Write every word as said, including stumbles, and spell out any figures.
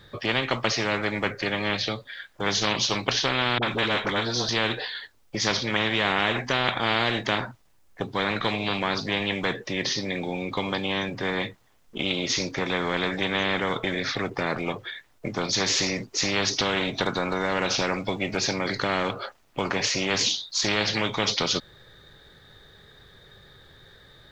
tienen capacidad de invertir en eso. Entonces son, son personas de la clase social quizás media alta a alta que puedan como más bien invertir sin ningún inconveniente y sin que le duele el dinero y disfrutarlo. Entonces sí, sí estoy tratando de abrazar un poquito ese mercado porque sí es, sí es muy costoso.